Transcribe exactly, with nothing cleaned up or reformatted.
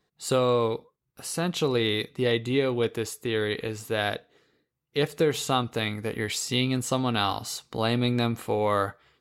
So essentially, the idea with this theory is that if there's something that you're seeing in someone else, blaming them for,